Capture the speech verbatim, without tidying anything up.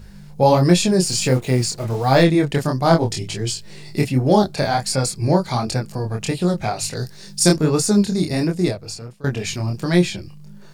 While our mission is to showcase a variety of different Bible teachers, if you want to access more content from a particular pastor, simply listen to the end of the episode for additional information.